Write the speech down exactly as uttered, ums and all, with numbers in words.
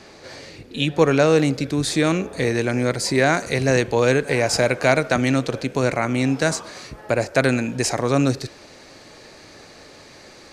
Y por el lado de la institución, eh, de la universidad, es la de poder eh, acercar también otro tipo de herramientas para estar en, desarrollando este